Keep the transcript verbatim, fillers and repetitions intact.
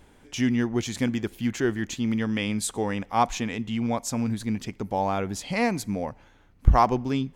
Junior, which is going to be the future of your team and your main scoring option? And do you want someone who's going to take the ball out of his hands more? Probably